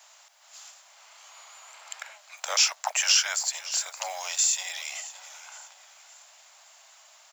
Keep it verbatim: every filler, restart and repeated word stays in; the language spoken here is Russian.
даша путешественница новые серии